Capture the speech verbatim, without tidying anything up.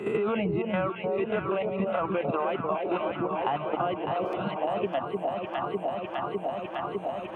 Civil engineer training survey right and